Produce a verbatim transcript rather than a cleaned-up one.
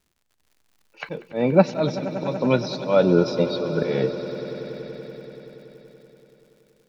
É engraçado, você conta umas histórias assim sobre